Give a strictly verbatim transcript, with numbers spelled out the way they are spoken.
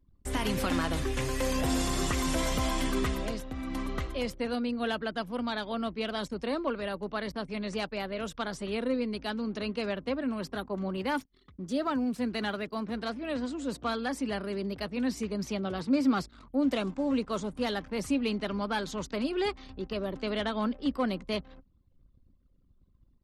Estar informado. Este domingo la plataforma Aragón No Pierdas Tu Tren volverá a ocupar estaciones y apeaderos para seguir reivindicando un tren que vertebre nuestra comunidad. Llevan un centenar de concentraciones a sus espaldas y las reivindicaciones siguen siendo las mismas. Un tren público, social, accesible, intermodal, sostenible y que vertebre Aragón y conecte